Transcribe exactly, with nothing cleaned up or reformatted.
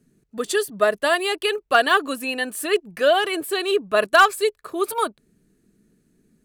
بہٕ چھس برطانیہ کین پناہ گزینن سۭتۍ غیر انسانی برتاو سۭتۍ کھوژمت۔